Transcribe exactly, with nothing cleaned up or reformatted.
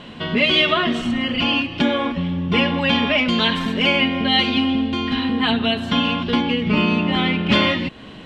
Me lleva al cerrito, devuelve maceta y un calabacito y que diga y que